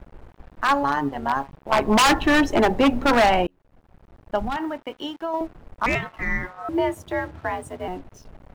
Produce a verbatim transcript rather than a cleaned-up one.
I lined them up like marchers in a big parade. The one with the eagle, Mister President.